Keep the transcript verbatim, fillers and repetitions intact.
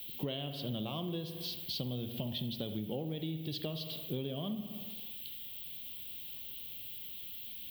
graphs and alarm lists, some of the functions that we've already discussed early on.